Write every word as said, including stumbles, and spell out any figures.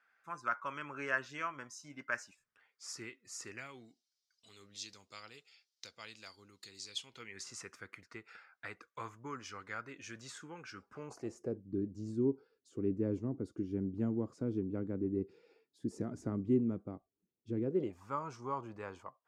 défense va quand même réagir même s'il est passif. C'est, c'est là où on est obligé d'en parler. Tu as parlé de la relocalisation, Tom, il y a aussi cette faculté à être off-ball. Je regardais, je dis souvent que je ponce les stats de, d'I S O sur les D H vingt parce que j'aime bien voir ça, j'aime bien regarder des... C'est un, c'est un biais de ma part. J'ai regardé les vingt joueurs du D H vingt.